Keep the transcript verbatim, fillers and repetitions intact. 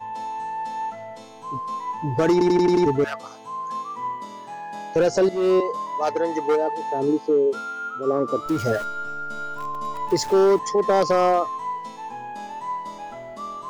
बड़ी बोया कहा। दरअसल ये बादरंज बोया की फैमिली से बिलोंग करती है। इसको छोटा सा